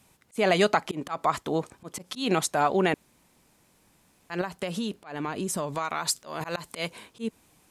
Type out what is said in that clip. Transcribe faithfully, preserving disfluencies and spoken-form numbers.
siellä jotakin tapahtuu, mutta se kiinnostaa unen. Hän lähtee hiippailemaan isoon varastoon. Hän lähtee hiippailemaan